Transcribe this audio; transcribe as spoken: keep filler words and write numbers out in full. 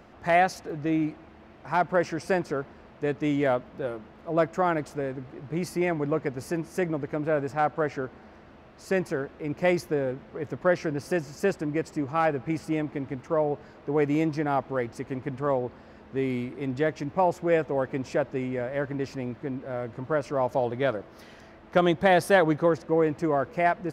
passed the high pressure sensor that the, uh, the electronics, the, the P C M would look at the signal that comes out of this high pressure sensor. In case the, if the pressure in the system gets too high, the P C M can control the way the engine operates. It can control the injection pulse width, or it can shut the uh, air conditioning con, uh, compressor off altogether. Coming past that, we of course go into our cap. This